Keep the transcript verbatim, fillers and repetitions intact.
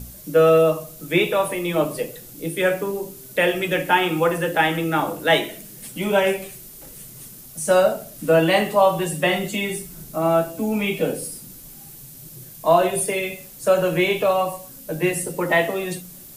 the weight of any object. If you have to tell me the time, what is the timing now? Like you write, sir, the length of this bench is uh, two meters. Or you say, sir, the weight of this potato is